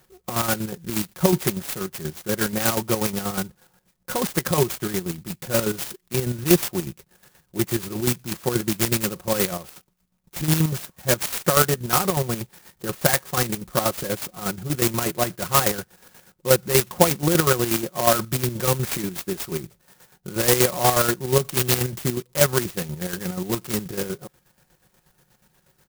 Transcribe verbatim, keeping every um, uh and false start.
on the coaching searches that are now going on coast to coast, really, because in this week, which is the week before the beginning of the playoffs, teams have started not only their fact-finding process on who they might like to hire, but they quite literally are being gumshoes this week. They are looking into everything. They're going to look into